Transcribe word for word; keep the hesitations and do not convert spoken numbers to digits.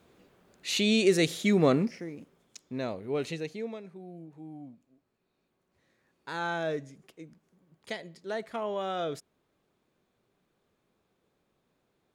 She is a human. Tree. No, well, she's a human who who. Uh, can't like how uh.